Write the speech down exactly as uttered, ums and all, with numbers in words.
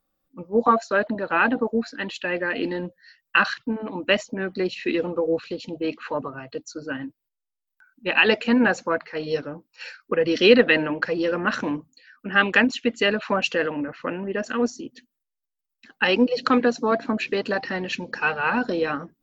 Und worauf sollten gerade BerufseinsteigerInnen achten, um bestmöglich für ihren beruflichen Weg vorbereitet zu sein? Wir alle kennen das Wort Karriere oder die Redewendung Karriere machen und haben ganz spezielle Vorstellungen davon, wie das aussieht. Eigentlich kommt das Wort vom spätlateinischen cararia